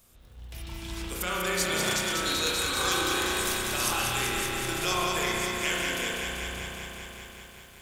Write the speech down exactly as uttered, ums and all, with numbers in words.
The foundation is this journey lives in the good days, the hot days, the dog days, every day.